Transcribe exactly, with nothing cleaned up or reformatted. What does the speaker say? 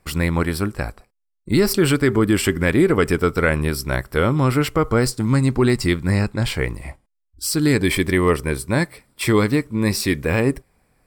нужный ему результат. Если же ты будешь игнорировать этот ранний знак, то можешь попасть в манипулятивные отношения. Следующий тревожный знак – человек наседает,